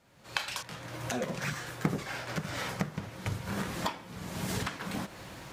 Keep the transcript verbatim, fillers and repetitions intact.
Alors.